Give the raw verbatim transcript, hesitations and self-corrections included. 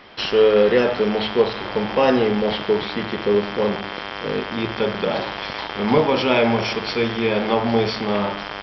Ряд московських компаній, Moscow City Telephone і так далі. Ми вважаємо, що це є навмисна